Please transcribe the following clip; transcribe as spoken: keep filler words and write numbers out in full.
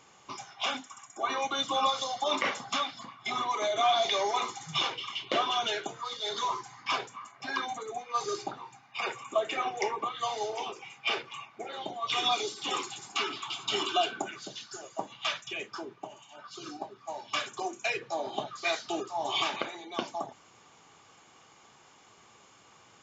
Why your bitch so like so funny? You know that I had to run. Come on and put it on. Get over the woman like a school. Like I'm on her back on her run. We don't want to like a school. Like this. Okay, cool. So the one, uh, go eight, uh, bad boy, uh, hanging out, uh.